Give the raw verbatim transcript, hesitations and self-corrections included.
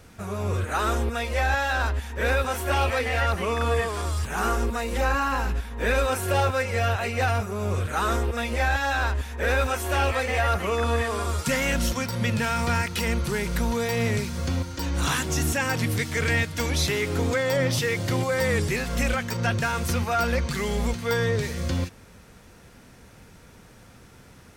రామయ్య ఏ వస్తావయ్యా హో రామయ్య ఏ వస్తావయ్యా అయ్యా హో రామయ్య ఏ వస్తావయ్యా హో. Dance with me now, I can't break away. आज सारी फिक्रें तू shake away, shake away. दिल थिरकता डांस वाले ग्रूव पे.